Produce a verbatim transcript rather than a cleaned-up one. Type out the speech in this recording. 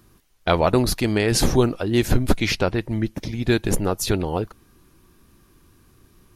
Erwartungsgemäß fuhren alle fünf gestarteten Mitglieder des National